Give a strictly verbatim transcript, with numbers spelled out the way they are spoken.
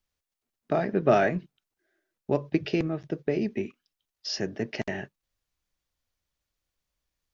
"By the by, what became of the baby?" said the cat.